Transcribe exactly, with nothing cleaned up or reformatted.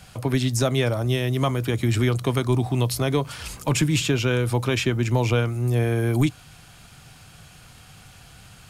powiedzieć zamiera. Nie, nie mamy tu jakiegoś wyjątkowego ruchu nocnego. Oczywiście, że w okresie być może weekendu